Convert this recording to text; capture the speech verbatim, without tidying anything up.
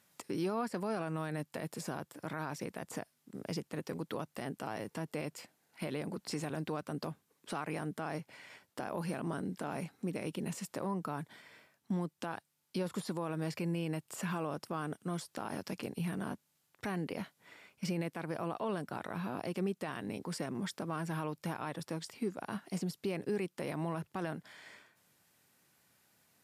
joo, se voi olla noin, että, että sä saat rahaa siitä, että sä esittelet jonkun tuotteen tai, tai teet heille jonkun sisällön tuotantosarjan tai, tai ohjelman tai mitä ikinä se sitten onkaan. Mutta joskus se voi olla myöskin niin, että sä haluat vaan nostaa jotakin ihanaa brändiä. Ja siinä ei tarvitse olla ollenkaan rahaa eikä mitään niin kuin semmoista, vaan sä haluat tehdä aidosti oikeasti hyvää. Esimerkiksi pienyrittäjä, mulla on paljon